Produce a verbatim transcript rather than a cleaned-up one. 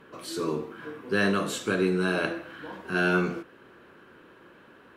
so they're not spreading there. Um,